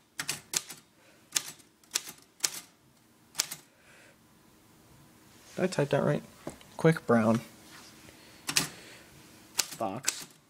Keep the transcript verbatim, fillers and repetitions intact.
Did I type that right? Quick brown box